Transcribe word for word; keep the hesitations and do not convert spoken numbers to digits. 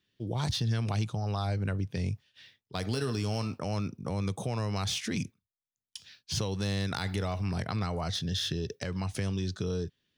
watching him while he going live and everything, like literally on on on the corner of my street. So then I get off. I'm like, I'm not watching this shit. Every, my family is good.